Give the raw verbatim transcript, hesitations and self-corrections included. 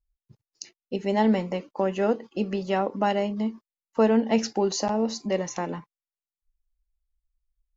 Y finalmente Collot y Villau-Varenne fueron expulsados de la sala.